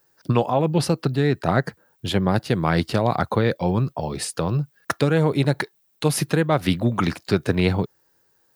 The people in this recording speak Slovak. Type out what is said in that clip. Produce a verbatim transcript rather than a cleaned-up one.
No alebo sa to deje tak, že máte majiteľa, ako je Owen Oyston, ktorého inak, to si treba vygoogliť, to je ten jeho